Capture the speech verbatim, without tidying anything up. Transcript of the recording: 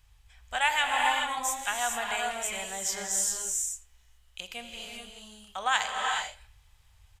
But I have my moments, I have my days, and it's just, it can be a lot.